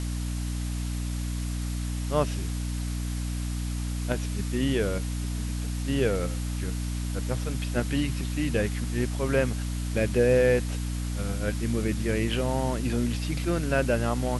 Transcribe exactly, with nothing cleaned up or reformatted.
Non, c'est ah, c'est des pays, euh, des pays euh, que la personne, puis c'est un pays qui tu sais, il a accumulé les problèmes, la dette, euh, les mauvais dirigeants. Ils ont eu le cyclone là dernièrement